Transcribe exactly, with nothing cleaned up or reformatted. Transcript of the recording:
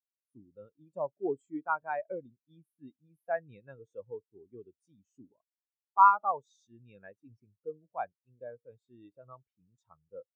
组呢，依照过去大概二零一四、一三年那个时候左右的技术啊，八到十年来进行更换，应该算是相当平常的。